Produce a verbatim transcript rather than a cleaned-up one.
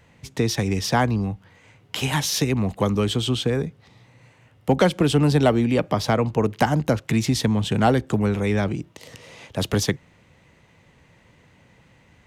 tristeza y desánimo. ¿Qué hacemos cuando eso sucede? Pocas personas en la Biblia pasaron por tantas crisis emocionales como el rey David. Las persecuciones